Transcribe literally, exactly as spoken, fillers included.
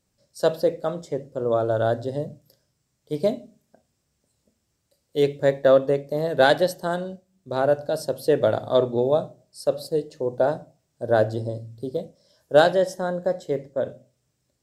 सबसे कम क्षेत्रफल वाला राज्य है। ठीक है, एक फैक्ट और देखते हैं। राजस्थान भारत का सबसे बड़ा और गोवा सबसे छोटा राज्य है। ठीक है, राजस्थान का क्षेत्रफल